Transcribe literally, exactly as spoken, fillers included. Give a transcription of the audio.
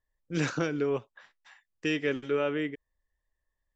लो लो। ठीक है लो अभी।